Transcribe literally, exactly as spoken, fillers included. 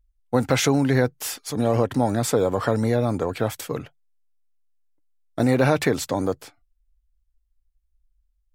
Och en personlighet som jag har hört många säga var charmerande och kraftfull. Men i det här tillståndet